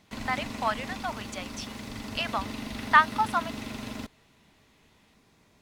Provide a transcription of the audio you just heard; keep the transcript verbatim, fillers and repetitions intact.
ତାରେ ପରିଣତ ହୋଇଯାଇଛି ଏବଂ ତାଙ୍କ ସମିତି